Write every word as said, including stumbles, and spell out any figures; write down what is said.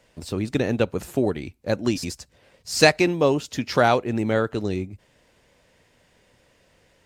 So he's going to end up with forty, at least. Second most to Trout in the American League.